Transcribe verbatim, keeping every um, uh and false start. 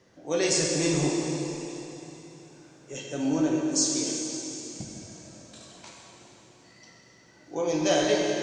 وليست منهم يهتمون بالتسبيح. ومن ذلك